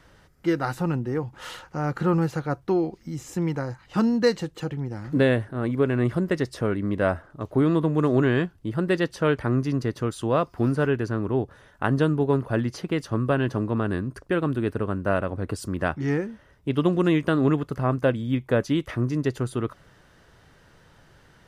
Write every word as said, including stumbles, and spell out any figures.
나서는데요. 아, 그런 회사가 또 있습니다. 현대제철입니다. 네, 어, 이번에는 현대제철입니다. 어, 고용노동부는 오늘 이 현대제철 당진제철소와 본사를 대상으로 안전보건관리 체계 전반을 점검하는 특별감독에 들어간다라고 밝혔습니다. 예. 이 노동부는 일단 오늘부터 다음 달 이 일까지 당진제철소를